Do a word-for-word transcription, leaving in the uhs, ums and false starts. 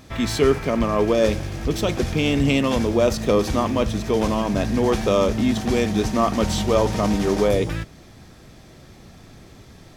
Surf coming our way. Looks like the Panhandle on the west coast, not much is going on. That north uh, east wind, just not much swell coming your way.